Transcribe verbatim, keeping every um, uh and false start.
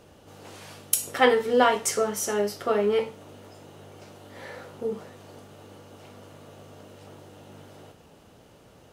kind of lied to us. I was pouring it. Ooh.